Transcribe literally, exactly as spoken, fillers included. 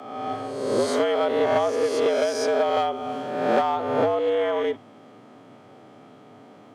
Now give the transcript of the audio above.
Svoje pozicije besedama da ponijeli